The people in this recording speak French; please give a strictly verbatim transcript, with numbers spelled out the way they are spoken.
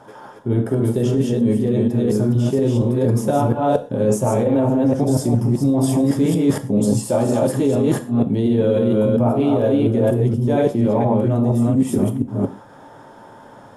Euh, comme vous avez une galette de Saint-Michel ou un truc comme ça, euh, ça n'a rien à voir, je pense que c'est beaucoup moins sucré. Bon, si ça reste sucré, hein, mais euh, comparé à la galette de Milka qui est vraiment plein d'énergie.